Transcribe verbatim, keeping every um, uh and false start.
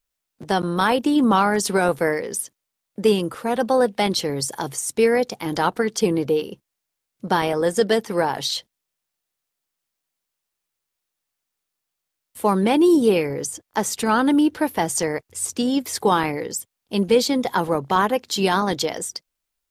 The Mighty Mars Rovers: The Incredible Adventures of Spirit and Opportunity by Elizabeth Rush. For many years, astronomy professor Steve Squyres envisioned a robotic geologist